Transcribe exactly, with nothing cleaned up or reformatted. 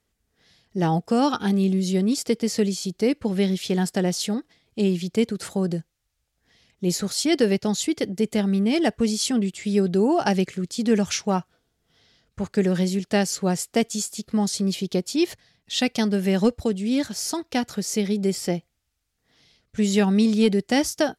Là encore, un illusionniste était sollicité pour vérifier l'installation et éviter toute fraude. Les sourciers devaient ensuite déterminer la position du tuyau d'eau avec l'outil de leur choix. Pour que le résultat soit statistiquement significatif, chacun devait reproduire cent quatre séries d'essais. Plusieurs milliers de tests